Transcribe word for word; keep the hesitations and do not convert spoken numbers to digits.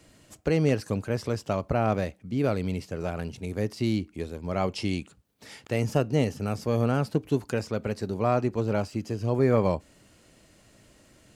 V premiérskom kresle stal práve bývalý minister zahraničných vecí Jozef Moravčík. Ten sa dnes na svojho nástupcu v kresle predsedu vlády pozerá síce zhovievavo,